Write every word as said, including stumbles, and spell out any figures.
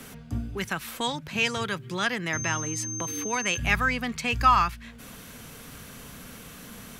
With a full payload of blood in their bellies before they ever even take off,